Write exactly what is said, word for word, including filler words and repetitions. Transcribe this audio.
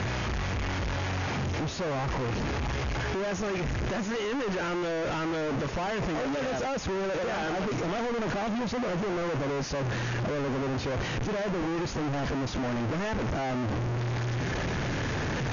You're so awkward. Yeah, that's like that's the image on the on the, the flyer thing. Oh yeah, that's us. We're like, yeah, I think, am I holding a coffee or something? I didn't know what that is, so I gotta look a little bit. Dude, I had the weirdest thing happen this morning. What happened? Um,